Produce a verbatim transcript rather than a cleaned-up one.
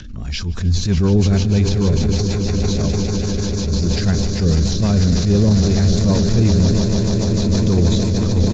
I shall consider all that later on, as the tractor drove silently along the asphalt pavement to the doors of the court.